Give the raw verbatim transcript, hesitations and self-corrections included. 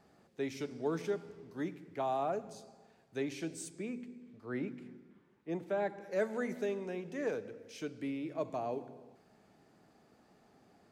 They should worship Greek gods. They should speak Greek. In fact, everything they did should be about